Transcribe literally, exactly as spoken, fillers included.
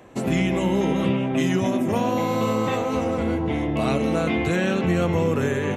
Io avrò, parla del mio amore.